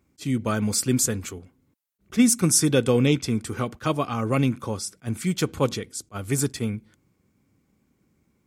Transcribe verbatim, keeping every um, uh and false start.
to you by Muslim Central. Please consider donating to help cover our running costs and future projects by visiting